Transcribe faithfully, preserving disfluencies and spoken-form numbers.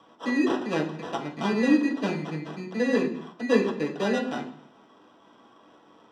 influenced by my local friends in Saint Louis, and they spoke well of her.